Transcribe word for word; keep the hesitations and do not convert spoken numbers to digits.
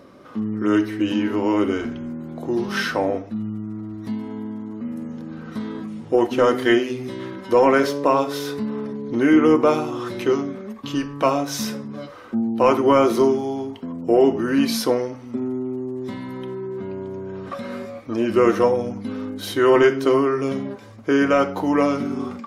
le cuivre des couchants. Aucun cri dans l'espace, nulle barque qui passe, pas d'oiseaux au buisson, ni de gens sur les tôles, et la couleur